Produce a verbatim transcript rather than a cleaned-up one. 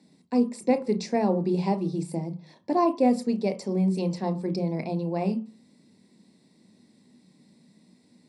"I expect the trail will be heavy," he said, "but I guess we get to Lindsay in time for dinner anyway."